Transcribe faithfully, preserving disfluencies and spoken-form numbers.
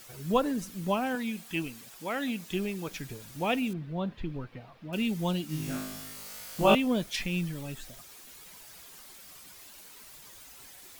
What is? Why are you doing it? Why are you doing what you're doing? Why do you want to work out? Why do you want to eat out? Why do you want to change your lifestyle?